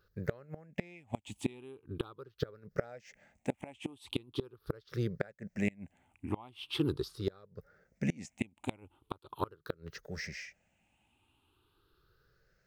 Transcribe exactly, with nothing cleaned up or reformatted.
ڈان Monte ہۄچھِ ژیرٕ، ڈابر چَوَن پرٛاش تہٕ فرٛٮ۪شو signature freshly baked plain لَواش چھِنہٕ دٔستِیاب، پلیز تِم کر پتہٕ آرڈر کرنٕچ کوٗشش۔